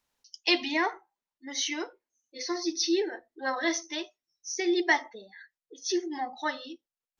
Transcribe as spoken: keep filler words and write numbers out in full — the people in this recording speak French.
Eh bien, monsieur, les sensitives doivent rester célibataires, et si vous m'en croyez,